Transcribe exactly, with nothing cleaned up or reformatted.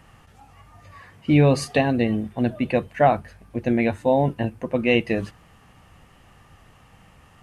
He was standing on a pickup truck with a megaphone and propagated.